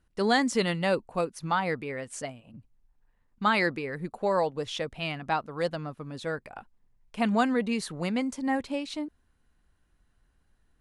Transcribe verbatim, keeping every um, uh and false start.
Gilens in a note quotes Meyerbeer as saying, Meyerbeer, who quarreled with Chopin about the rhythm of a mazurka, "Can one reduce women to notation?"